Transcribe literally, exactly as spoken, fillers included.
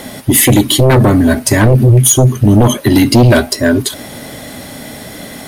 Wie viele Kinder beim Laternenumzug nur noch L E D-Laternen tragen.